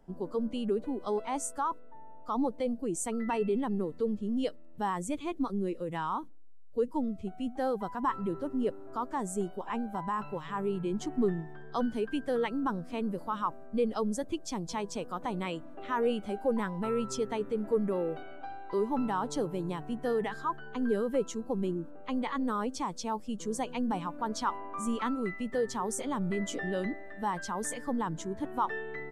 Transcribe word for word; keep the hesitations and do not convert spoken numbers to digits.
của công ty đối thủ o ét Corp. Có một tên quỷ xanh bay đến làm nổ tung thí nghiệm và giết hết mọi người ở đó. Cuối cùng thì Peter và các bạn đều tốt nghiệp, có cả dì của anh và ba của Harry đến chúc mừng. Ông thấy Peter lãnh bằng khen về khoa học, nên ông rất thích chàng trai trẻ có tài này. Harry thấy cô nàng Mary chia tay tên côn đồ. Tối hôm đó trở về nhà, Peter đã khóc, anh nhớ về chú của mình. Anh đã ăn nói trả treo khi chú dạy anh bài học quan trọng. Dì an ủi Peter cháu sẽ làm nên chuyện lớn, và cháu sẽ không làm chú thất vọng.